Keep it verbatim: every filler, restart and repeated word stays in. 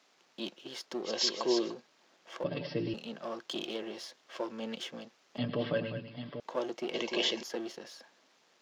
It is to a school for excelling in all key areas for management and providing quality education services.